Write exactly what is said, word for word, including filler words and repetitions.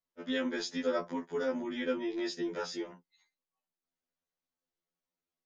Habían vestido la púrpura murieron en esta invasión.